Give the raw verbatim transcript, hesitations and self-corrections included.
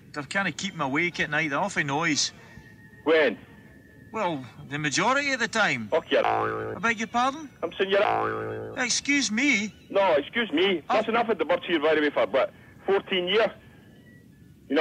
They're kind of keeping me awake at night. They're awfully noise. When? Well, the majority of the time. Fuck you. I beg your pardon? I'm saying you. Excuse me? No, excuse me. Oh. That's enough of the birds here, by the way, for what, fourteen years?